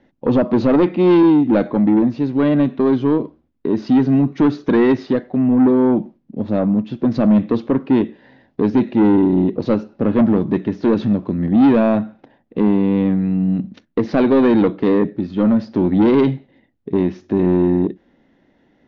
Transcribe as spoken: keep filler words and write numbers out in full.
O sea, a pesar de que la convivencia es buena y todo eso, eh, sí es mucho estrés y acumulo, o sea, muchos pensamientos porque es de que, o sea, por ejemplo, de qué estoy haciendo con mi vida, em, es algo de lo que pues yo no estudié, este,